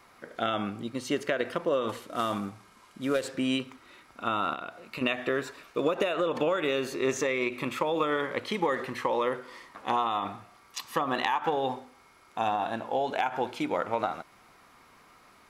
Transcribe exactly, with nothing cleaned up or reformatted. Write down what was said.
Um, you can see it's got a couple of um, U S B uh, connectors, but what that little board is is a controller, a keyboard controller um, from an Apple, uh, an old Apple keyboard. Hold on.